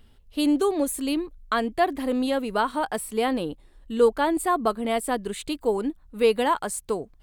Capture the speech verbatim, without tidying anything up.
हिंदू मुस्लिम आंतरधर्मीय विवाह असल्याने लोकांचा बघण्याचा दृष्टिकोन वेगळा असतो.